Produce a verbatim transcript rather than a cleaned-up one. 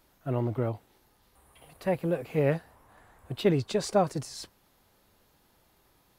and on the grill. If you take a look here, the chili's just started to